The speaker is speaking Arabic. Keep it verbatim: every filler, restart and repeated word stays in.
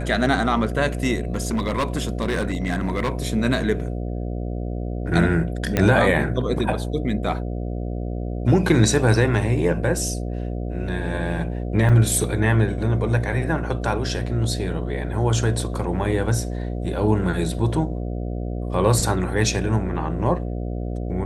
يعني انا انا عملتها كتير بس ما جربتش الطريقه دي، يعني ما جربتش ان انا اقلبها. انا مم. يعني لا بعمل يعني طبقه البسكوت من تحت. ممكن نسيبها زي ما هي، بس ن... نعمل الس... نعمل اللي انا بقول لك عليه ده ونحط على الوش اكنه سيرب، يعني هو شويه سكر وميه بس. اول ما يظبطوا خلاص هنروح جاي شايلينهم من على النار